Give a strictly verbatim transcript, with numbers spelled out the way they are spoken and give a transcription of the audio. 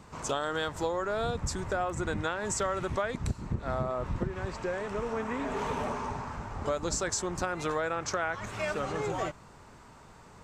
It's Ironman Florida, two thousand nine, started the bike. Uh, pretty nice day, a little windy, but it looks like swim times are right on track. So